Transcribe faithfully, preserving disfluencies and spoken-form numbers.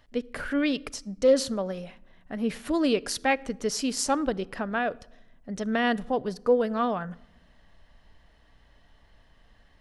They creaked dismally, and he fully expected to see somebody come out and demand what was going on.